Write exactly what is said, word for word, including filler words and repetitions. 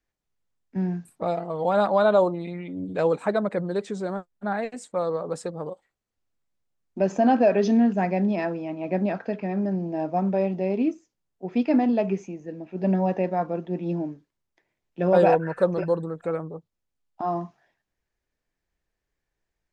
امم. ف... وانا وانا لو لو الحاجه ما كملتش زي ما انا عايز فبسيبها بقى. بس انا ذا اوريجينالز عجبني قوي، يعني عجبني اكتر كمان من فامباير دايريز. وفي كمان ليجاسيز المفروض ان هو تابع برضو ليهم، اللي هو بقى. ايوه مكمل برضو للكلام ده. اه.